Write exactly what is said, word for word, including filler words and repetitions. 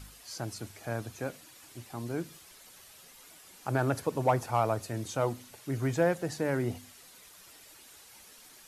sense of curvature you can do. And then let's put the white highlight in. So we've reserved this area